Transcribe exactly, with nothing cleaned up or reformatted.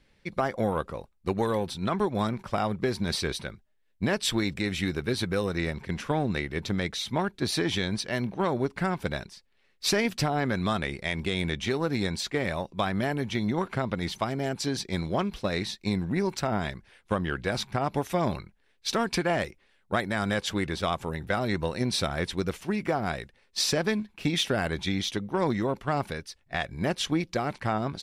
By Oracle, the world's number one cloud business system. NetSuite gives you the visibility and control needed to make smart decisions and grow with confidence. Save time and money and gain agility and scale by managing your company's finances in one place in real time from your desktop or phone. Start today. Right now, NetSuite is offering valuable insights with a free guide, seven key strategies to grow your profits at netsuite dot com